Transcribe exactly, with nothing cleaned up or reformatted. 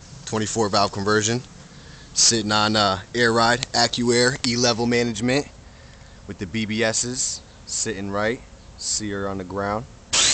twenty-four valve conversion, sitting on uh, Air Ride AccuAir E-level management with the B B S's sitting right, see her on the ground.